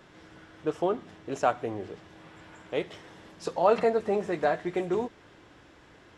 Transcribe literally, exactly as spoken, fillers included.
the phone, it'll start playing music, right? So all kinds of things like that we can do.